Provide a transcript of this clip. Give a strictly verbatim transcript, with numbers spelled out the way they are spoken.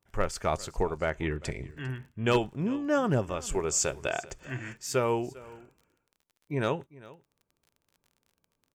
Prescott's the quarterback of your team. Mm-hmm. No, none of us would have said that. Mm-hmm. So, you know,